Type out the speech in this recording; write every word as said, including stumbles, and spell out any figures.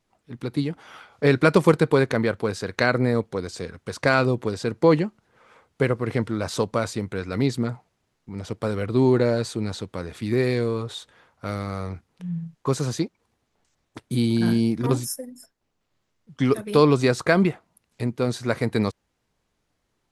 el platillo. El plato fuerte puede cambiar, puede ser carne o puede ser pescado, puede ser pollo, pero por ejemplo la sopa siempre es la misma. Una sopa de verduras, una sopa de fideos, ah, Mm. cosas así. Ah, Y los, entonces, lo- está todos bien. los días cambia. Entonces la gente no